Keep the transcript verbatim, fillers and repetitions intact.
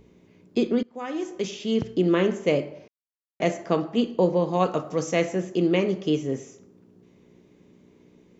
It requires a shift in mindset as complete overhaul of processes in many cases